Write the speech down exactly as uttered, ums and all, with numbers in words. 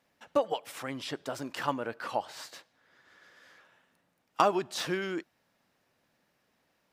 But what friendship doesn't come at a cost? I would too